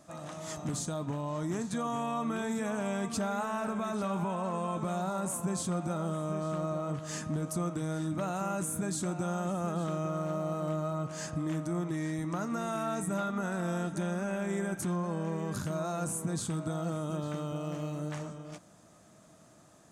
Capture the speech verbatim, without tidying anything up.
به شبای جامعه کربلا وابسته شدم، به تو دل بسته شدم. میدونی من از همه غیر تو خسته شدم.